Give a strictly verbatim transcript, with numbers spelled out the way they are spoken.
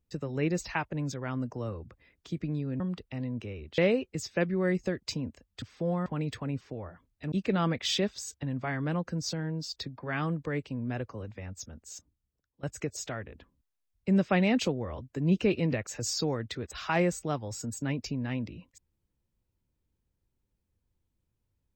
to the latest happenings around the globe, keeping you informed and engaged. Today is February thirteenth, twenty twenty-four, and economic shifts and environmental concerns to groundbreaking medical advancements. Let's get started. In the financial world, the Nikkei index has soared to its highest level since nineteen ninety.